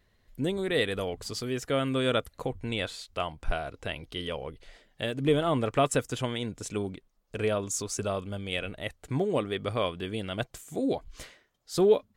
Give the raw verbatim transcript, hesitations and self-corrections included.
Det går grejer idag också, så vi ska ändå göra ett kort nedstamp här, tänker jag. Det blev en andra plats eftersom vi inte slog Real Sociedad med mer än ett mål. Vi behövde vinna med två. Så